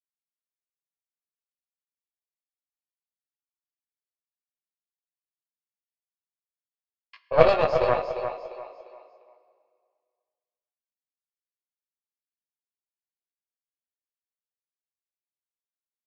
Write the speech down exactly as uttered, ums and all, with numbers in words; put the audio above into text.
ولا انا الصراحه.